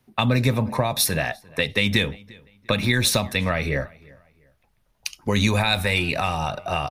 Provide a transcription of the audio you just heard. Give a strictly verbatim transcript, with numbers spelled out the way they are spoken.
I'm going to give them props to that. They, they do. But here's something right here where you have a uh, uh,